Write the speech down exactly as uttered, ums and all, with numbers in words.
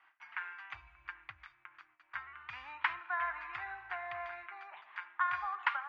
Thinking about you, baby. I'm on fire.